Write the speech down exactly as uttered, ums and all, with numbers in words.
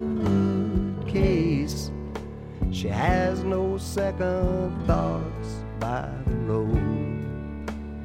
case. She has no second thoughts by the road.